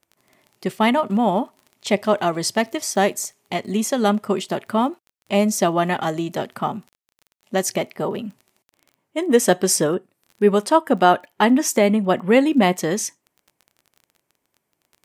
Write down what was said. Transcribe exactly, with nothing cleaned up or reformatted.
To find out more, check out our respective sites at lisa lam coach dot com and sawana ali dot com. Let's get going. In this episode, we will talk about understanding what really matters